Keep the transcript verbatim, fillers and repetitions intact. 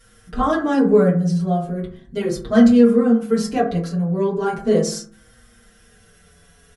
Upon my word, Missus Lawford, there's plenty of room for skeptics in a world like this.